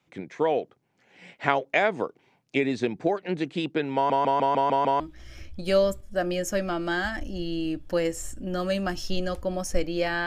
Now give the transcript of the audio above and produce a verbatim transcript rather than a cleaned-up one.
controlled. However, it is important to keep in mind. Yo también soy mamá y pues no me imagino cómo sería